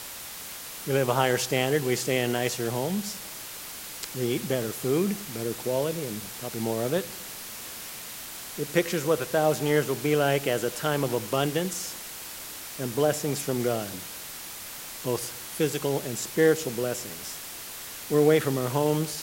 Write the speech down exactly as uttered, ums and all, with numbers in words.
We live a higher standard. We stay in nicer homes. We eat better food, better quality, and probably more of it. It pictures what the thousand years will be like as a time of abundance and blessings from God, both physical and spiritual blessings. We're away from our homes,